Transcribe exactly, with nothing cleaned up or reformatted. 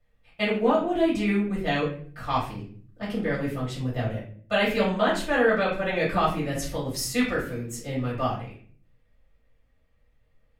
And what would I do without coffee? I can barely function without it. But I feel much better about putting a coffee that's full of superfoods in my body.